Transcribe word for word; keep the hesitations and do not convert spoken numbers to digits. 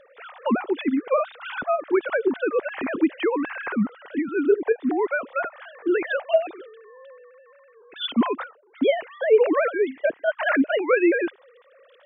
about you first. I wish I was ever hang with your man. Use a little bit more about that later on. Smoke. Yes, I'm ready. I'm ready.